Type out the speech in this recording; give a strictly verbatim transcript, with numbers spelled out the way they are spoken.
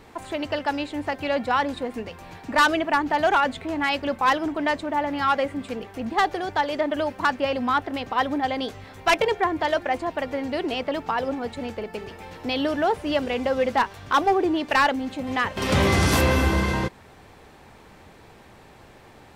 రాష్ట్ర ఎన్నికల commission circular జారీ చేసింది. గ్రామీణ ప్రాంతాల్లో రాజకీయ నాయకులు పాల్గొనకుండా చూడాలని ఆదేశించింది. విద్యార్థులు, తల్లిదండ్రులు, ఉపాధ్యాయులు మాత్రమే పాల్గొనాలని, పట్టణ ప్రాంతాల్లో ప్రజాప్రతినిధులు, నేతలు పాల్గొనవచ్చని తెలిపింది. నెల్లూరులో సీఎం రెండో విడత అమ్మఒడిని ప్రారంభించనున్నారు.